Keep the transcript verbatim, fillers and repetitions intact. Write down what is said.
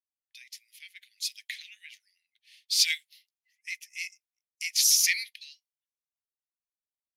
updating the favicon, so the colour is wrong. So it, it it's simple,